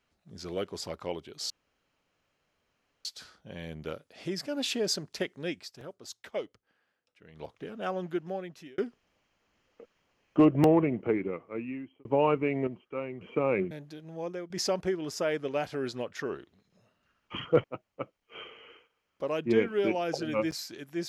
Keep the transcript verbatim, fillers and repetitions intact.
He's a local psychologist. And uh, he's going to share some techniques to help us cope during lockdown. Alan, good morning to you. Good morning, Peter. Are you surviving and staying sane? And, and well, there would be some people who say the latter is not true. But I do yes, realise that at this, at this